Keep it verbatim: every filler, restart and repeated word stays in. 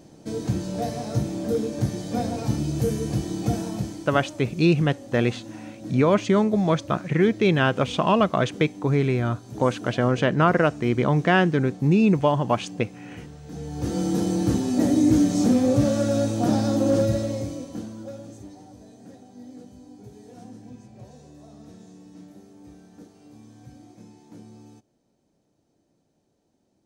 Ihmettelis, jos jonkunmoista rytinää tuossa alkaisi pikkuhiljaa, koska se on se narratiivi on kääntynyt niin vahvasti